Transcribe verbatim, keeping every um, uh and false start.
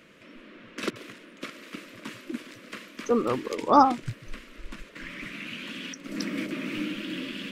怎么了？